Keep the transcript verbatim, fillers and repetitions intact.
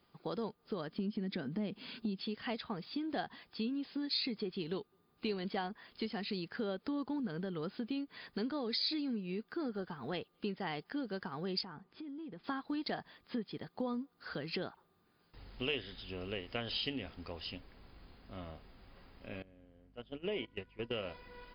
活动做精心的准备，以期开创新的吉尼斯世界纪录。丁文江就像是一颗多功能的螺丝钉，能够适用于各个岗位，并在各个岗位上尽力地发挥着自己的光和热。累是觉得累，但是心里很高兴，嗯，呃，但是累也觉得